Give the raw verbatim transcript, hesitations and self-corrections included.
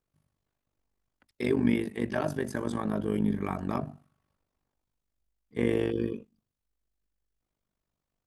e, un mese, e dalla Svezia poi sono andato in Irlanda. E